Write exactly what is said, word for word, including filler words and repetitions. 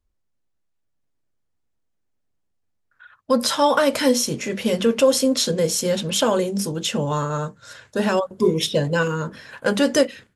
我超爱看喜剧片，就周星驰那些什么少林足球啊，对，还有赌神啊，嗯、对对，